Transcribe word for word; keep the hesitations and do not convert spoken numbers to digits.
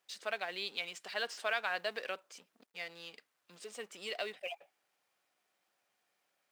مش هتفرج عليه، يعني استحالة تتفرج على ده بإرادتي، يعني مسلسل تقيل قوي بصراحة.